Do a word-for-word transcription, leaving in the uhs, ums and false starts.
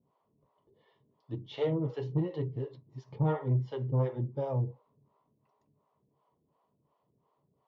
The chair of the syndicate is currently Sir David Bell.